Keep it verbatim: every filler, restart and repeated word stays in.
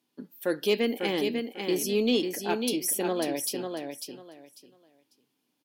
Forgiven, Forgiven N, N is unique, is unique up to similarity. Up to similarity.